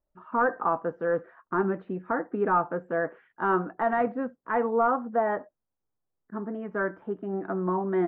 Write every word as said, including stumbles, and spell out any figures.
heart officers. I'm a chief heartbeat officer. Um, and I just, I love that companies are taking a moment